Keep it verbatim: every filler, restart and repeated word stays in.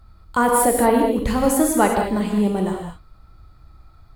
आज सकाळी उठावंसंच वाटत नाहीये मला.